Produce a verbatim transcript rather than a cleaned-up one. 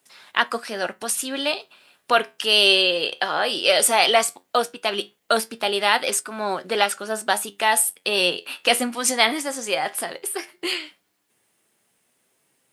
acogedor posible, porque, ay, o sea, la hospitali- hospitalidad es como de las cosas básicas eh, que hacen funcionar en esta sociedad, ¿sabes?